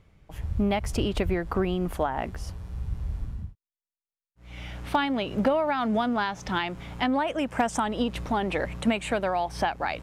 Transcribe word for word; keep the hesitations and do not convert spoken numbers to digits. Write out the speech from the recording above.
next to each of your green flags. Finally, go around one last time and lightly press on each plunger to make sure they're all set right.